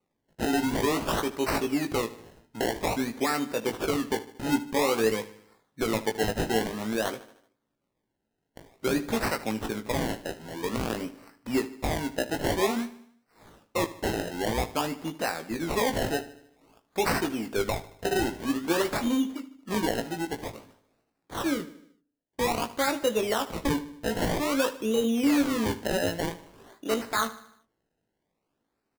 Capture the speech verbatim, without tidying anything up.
un grosso posseduto del cinquanta per cento più povero della popolazione mondiale. La ricchezza concentrata nelle mani di tante persone equivale alla quantità di risorse possedute da tre virgola cinque miliardi di persone. Sì, il rapporto dell'Oxfam è solo l'ennesima prova del fatto